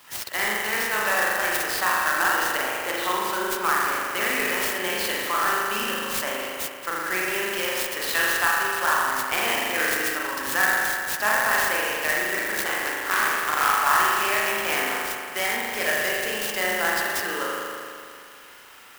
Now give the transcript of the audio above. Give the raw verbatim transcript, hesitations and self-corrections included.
And there's no better place to shop for Mother's Day than Whole Foods Market. They're your destination for unbeatable savings, from premium gifts to show-stopping flowers and irresistible desserts. Start by saving thirty-three percent with Prime on our body care and candles. Then get a fifteen cent bunch of tulips.